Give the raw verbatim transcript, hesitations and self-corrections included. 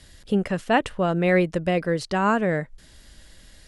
Hinkafetwa married the beggar's daughter.